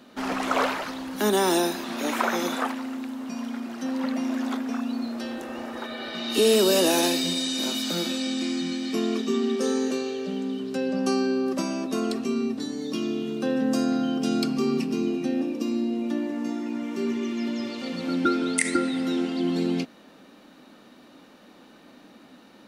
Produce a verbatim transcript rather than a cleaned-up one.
And I, yeah, well, I,